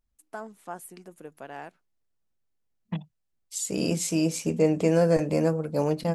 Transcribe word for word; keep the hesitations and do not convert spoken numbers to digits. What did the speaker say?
tan fácil de preparar. Sí, sí, sí, te entiendo, te entiendo, porque muchas